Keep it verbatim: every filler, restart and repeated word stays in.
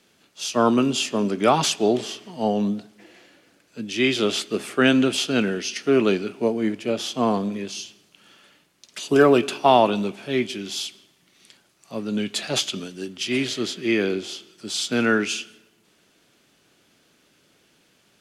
sermons from the Gospels on Jesus, the friend of sinners. Truly, that what we've just sung is clearly taught in the pages of the New Testament, that Jesus is the sinner's